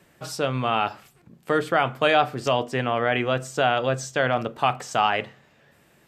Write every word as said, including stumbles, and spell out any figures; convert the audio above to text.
Some uh, first round playoff results in already. Let's uh, let's start on the puck side.